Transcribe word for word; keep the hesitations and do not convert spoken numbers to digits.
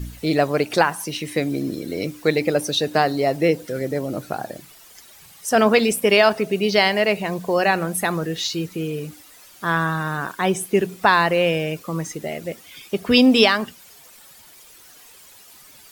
i lavori classici femminili, quelli che la società gli ha detto che devono fare. Sono quegli stereotipi di genere che ancora non siamo riusciti a, a estirpare come si deve. E quindi anche